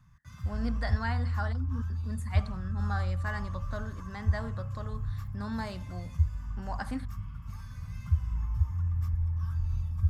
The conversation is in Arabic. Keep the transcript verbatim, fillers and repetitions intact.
ونبدأ نوعي اللي حوالينا ونساعدهم ان هم فعلا يبطلوا الادمان ده، ويبطلوا ان هم يبقوا موقفين